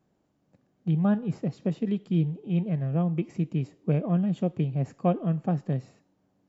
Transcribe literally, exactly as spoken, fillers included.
demand is especially keen in and around big cities where online shopping has caught on fastest